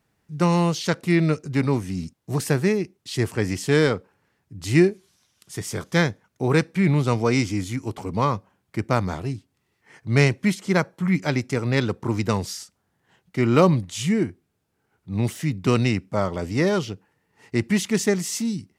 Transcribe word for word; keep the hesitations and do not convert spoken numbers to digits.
dans chacune de nos vies. Vous savez, chers frères et sœurs, Dieu, c'est certain, aurait pu nous envoyer Jésus autrement que par Marie. Mais puisqu'il a plu à l'éternelle providence que l'homme Dieu nous fut donné par la Vierge, et puisque celle-ci